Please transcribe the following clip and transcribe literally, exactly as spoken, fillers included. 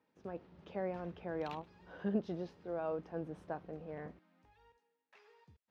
It's my carry-on, carry-off. She just threw out tons of stuff in here.